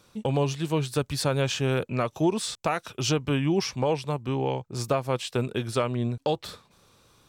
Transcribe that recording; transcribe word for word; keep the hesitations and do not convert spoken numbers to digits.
o możliwość zapisania się na kurs, tak żeby już można było zdawać ten egzamin od